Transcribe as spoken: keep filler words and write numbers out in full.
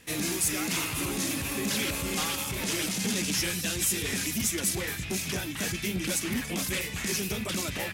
Tous les jeunes dans les C R, les visuels souhaitent. Beaucoup d'amis, t'as des ding, il reste mieux qu'on a fait. Et je ne donne pas dans la drogue.